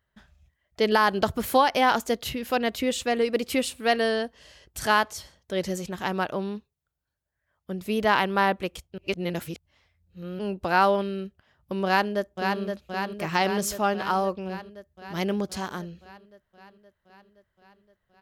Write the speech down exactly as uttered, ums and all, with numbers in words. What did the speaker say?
den Laden. Doch bevor er aus der Tür, von der Türschwelle über die Türschwelle trat, drehte er sich noch einmal um. Und wieder einmal blickten in den auf braun, umrandet, brandet, brandet, geheimnisvollen Augen meine Mutter an.